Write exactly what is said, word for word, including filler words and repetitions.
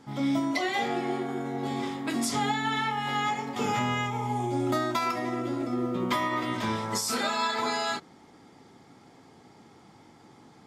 When you return again, the sun will